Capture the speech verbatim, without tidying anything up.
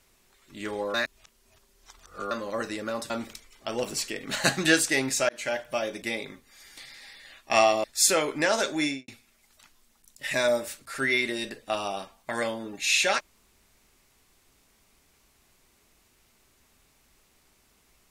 your or the amount of... I'm, I love this game. I'm just getting sidetracked by the game. Uh, so now that we have created uh, our own shot,